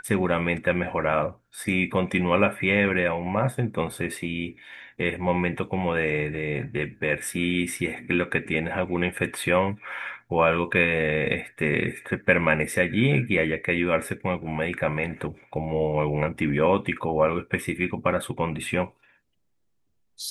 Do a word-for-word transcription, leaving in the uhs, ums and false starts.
seguramente ha mejorado. Si continúa la fiebre aún más, entonces sí es momento como de, de, de ver si, si es que lo que tienes alguna infección o algo que este, este permanece allí y haya que ayudarse con algún medicamento, como algún antibiótico o algo específico para su condición.